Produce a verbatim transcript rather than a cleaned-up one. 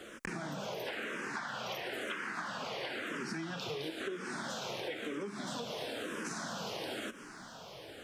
Diseña productos ecológicos